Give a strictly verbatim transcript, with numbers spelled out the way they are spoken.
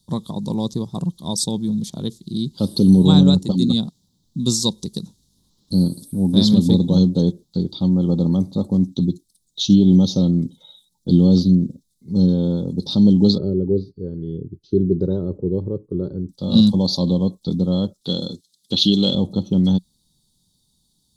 عضلاتي واحرك اعصابي ومش عارف ايه، خدت المرونة ومع الوقت كاملة. الدنيا بالظبط كده. مم. فاهم وجسمك برضه الفكرة؟ هيبدأ يت- يتحمل، بدل ما انت كنت بتشيل مثلا الوزن، آه، بتحمل جزء على جزء، يعني بتشيل بدراعك وظهرك، لا انت امم خلاص عضلات دراعك آه، كفيلة او كافية انها